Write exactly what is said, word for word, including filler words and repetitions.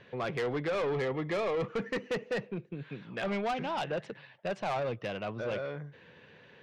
I'm like, here we go, here we go. No. I mean, why not? That's that's how I looked at it. I was uh, like,